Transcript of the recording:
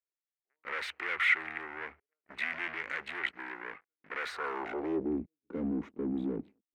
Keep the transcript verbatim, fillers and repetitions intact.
Распявшие его делили одежду его, бросая жребий, кому что взять.